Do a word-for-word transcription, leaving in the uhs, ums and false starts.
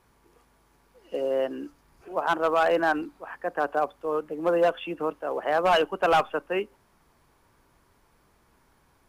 waxaan rabaa inaan wax ka taataabto degmada Yaaqshiid horta waxyaabaha ay ku talaabsatay